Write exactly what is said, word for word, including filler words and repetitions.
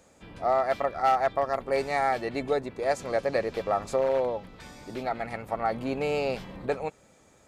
uh, Apple, uh, Apple CarPlay-nya. Jadi gue G P S ngeliatnya dari tip langsung. Jadi nggak main handphone lagi nih. Dan